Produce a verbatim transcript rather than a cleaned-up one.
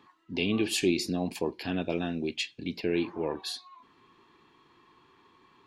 The industry is known for Kannada language literary works.